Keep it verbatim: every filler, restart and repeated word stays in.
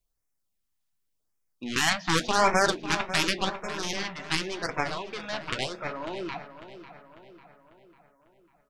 मैं सोच रहा हूँ अगर पहले बात तो मैं डिसाइड नहीं कर पा रहा हूँ कि मैं पढ़ाई कर रहा हूँ